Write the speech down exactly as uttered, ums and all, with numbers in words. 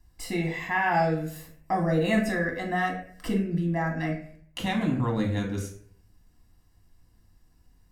to have a right answer, and that can be maddening. Kamen really had this